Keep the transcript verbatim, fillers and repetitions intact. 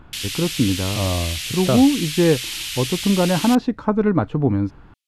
네, 그렇습니다. 아, 그리고 이제 어떻든 간에 하나씩 카드를 맞춰보면서